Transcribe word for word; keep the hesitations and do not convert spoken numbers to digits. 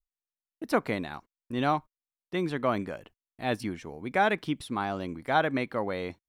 it's okay now. You know, things are going good as usual. We got to keep smiling. We got to make our way